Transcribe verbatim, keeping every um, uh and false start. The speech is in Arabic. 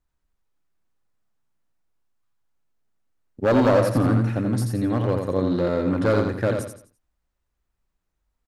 والله اسمع، انت حمستني مرة ترى المجال الذكاء